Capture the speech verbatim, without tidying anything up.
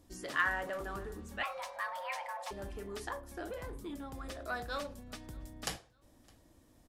So I don't know who to expect. You know, Kim Woo sucks, so yes, you know, when I go.